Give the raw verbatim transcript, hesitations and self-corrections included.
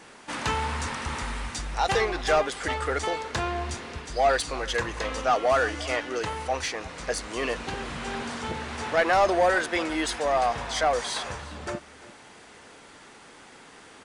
I think the job is pretty critical. Water is pretty much everything. Without water, you can't really function as a unit. Right now, the water is being used for uh, showers.